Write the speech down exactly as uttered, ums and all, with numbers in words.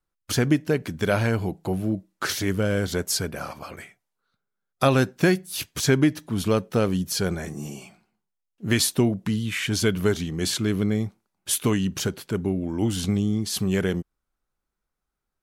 přebytek drahého kovu křivé řece dávali. Ale teď přebytku zlata více není. Vystoupíš ze dveří myslivny, stojí před tebou luzný směrem